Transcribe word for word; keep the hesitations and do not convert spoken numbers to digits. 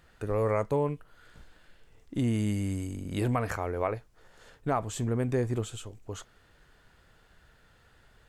teclado ratón y, y es manejable, ¿vale? Nada, pues simplemente deciros eso, pues